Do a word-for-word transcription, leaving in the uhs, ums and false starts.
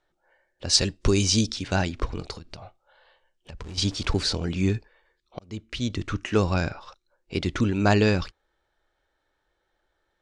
la seule poésie qui vaille pour notre temps, la poésie qui trouve son lieu en dépit de toute l'horreur et de tout le malheur